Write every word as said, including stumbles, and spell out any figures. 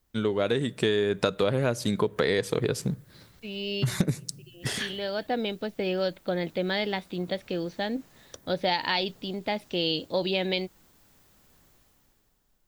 en lugares y que tatuajes a cinco pesos y así. Sí, sí, sí. Y luego también, pues te digo, con el tema de las tintas que usan, o sea, hay tintas que obviamente